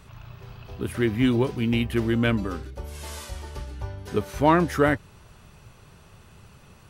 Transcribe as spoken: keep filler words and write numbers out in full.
Let's review what we need to remember. The farm tractor